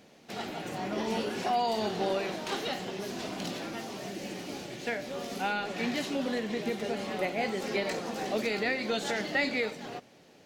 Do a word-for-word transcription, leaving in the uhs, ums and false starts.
Oh boy. Sir, uh, can you just move a little bit here because the head is getting... Okay, there you go, sir. Thank you.